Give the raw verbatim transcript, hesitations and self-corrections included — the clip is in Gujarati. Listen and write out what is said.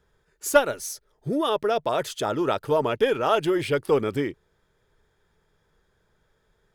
સરસ! હું આપણા પાઠ ચાલુ રાખવા માટે રાહ જોઈ શકતો નથી!